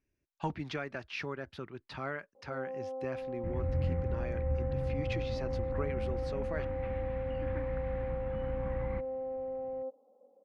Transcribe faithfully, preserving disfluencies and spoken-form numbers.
Hope you enjoyed that short episode with Tara. Tara is definitely one to keep an eye on in the future. She's had some great results so far.